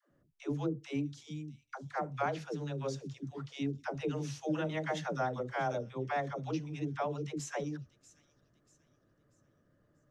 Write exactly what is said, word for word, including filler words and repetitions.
eu vou ter que acabar de fazer um negócio aqui, porque tá pegando fogo na minha caixa d'água, cara. Meu pai acabou de me gritar, eu vou ter que sair.